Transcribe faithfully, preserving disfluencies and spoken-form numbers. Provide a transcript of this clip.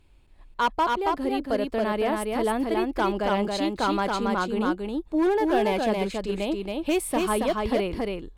आपापल्या घरी परतणाऱ्या स्थलांतरित कामगारांची कामाची मागणी पूर्ण करण्याच्या दृष्टीने हे सहाय्यक ठरेल.